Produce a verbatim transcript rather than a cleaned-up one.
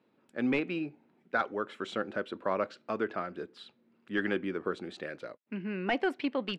And maybe that works for certain types of products. Other times it's you're going to be the person who stands out. Mm-hmm. Might those people be